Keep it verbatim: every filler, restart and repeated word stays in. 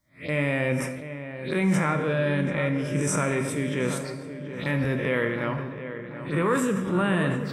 and, and things happened, and he decided to just end it there, you know. There was a plan